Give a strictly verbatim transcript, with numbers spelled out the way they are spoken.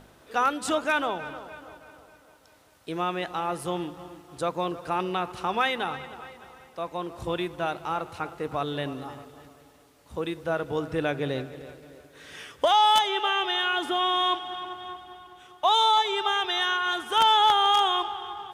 কাঁদছো কেন? ইমামে আজম যখন কান্না থামায় না তখন খরিদ্দার আর থাকতে পারলেন না। খরিদ্দার বলতে লাগলেন, ও ইমামে আজম, ও ইমামে আজম,